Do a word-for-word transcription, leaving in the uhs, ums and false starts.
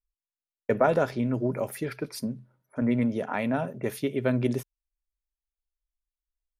Der Baldachin ruht auf vier Stützen, von denen je einer der vier Evangelisten